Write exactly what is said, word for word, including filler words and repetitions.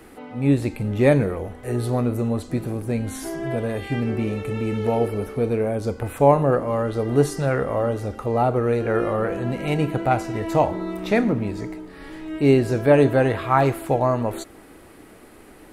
Music in general is one of the most beautiful things that a human being can be involved with, whether as a performer or as a listener or as a collaborator or in any capacity at all. Chamber music is a very, very high form of